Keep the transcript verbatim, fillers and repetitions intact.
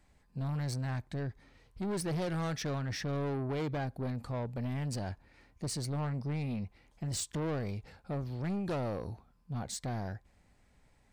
Known as an actor, he was the head honcho on a show way back when called Bonanza. This is Lorne Greene and the story of Ringo, not Starr.